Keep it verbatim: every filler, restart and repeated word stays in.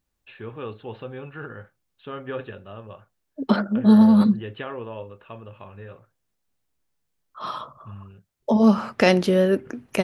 学会了做三明治，虽然比较简单吧，但是哦，也加入到了他们的行列了。嗯，我感觉